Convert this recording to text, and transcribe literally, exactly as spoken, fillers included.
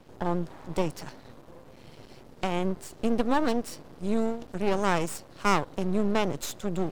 on data. And in the moment you realize how, and you manage to do